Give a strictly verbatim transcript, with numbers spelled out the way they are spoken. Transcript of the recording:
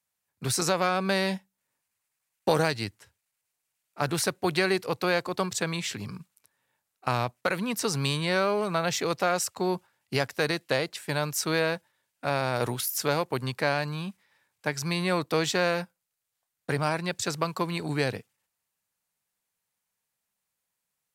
Jdu se za vámi poradit a jdu se podělit o to, jak o tom přemýšlím. A první, co zmínil na naši otázku, jak tedy teď financuje uh, růst svého podnikání, tak zmínil to, že primárně přes bankovní úvěry.